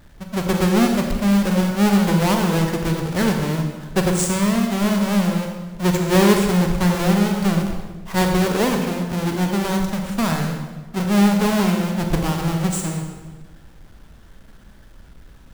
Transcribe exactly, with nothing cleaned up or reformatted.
But the belief obtained in the moving the water entropy of everything, that the sun and moon, which rose from the primordial deep, had their origin in the everlasting fire, remained only at the bottom of the sea.